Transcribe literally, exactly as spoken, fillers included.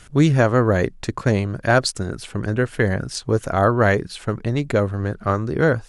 We have a right to claim abstinence from interference with our rights from any government on the earth.